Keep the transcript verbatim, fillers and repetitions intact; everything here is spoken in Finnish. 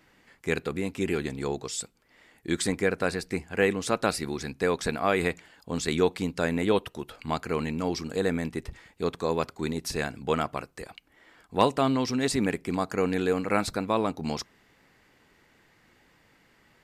kertovien kirjojen joukossa. Yksinkertaisesti reilun satasivuisen teoksen aihe on se jokin tai ne jotkut Macronin nousun elementit, jotka ovat kuin itseään Bonapartea. Valtaan nousun esimerkki Macronille on Ranskan vallankumous.